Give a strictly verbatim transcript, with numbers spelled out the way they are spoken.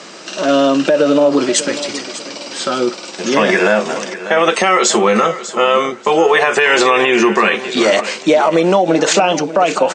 um, better than I would have expected. So, yeah. Try and get it out now. Yeah, well, the carrot's a winner, um, but what we have here is an unusual break. Yeah, yeah. I mean, normally the flange will break off